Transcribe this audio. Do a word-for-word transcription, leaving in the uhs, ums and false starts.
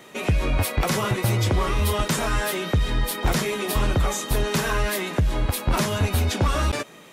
I wanna get you one more time. I really wanna cross the line. I wanna get you one.